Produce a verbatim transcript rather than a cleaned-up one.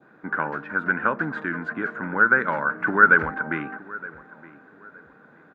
College has been helping students get from where they are to where they want to be.